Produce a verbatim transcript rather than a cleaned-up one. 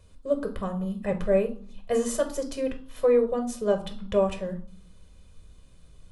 Look upon me, I pray, as a substitute for your once loved daughter.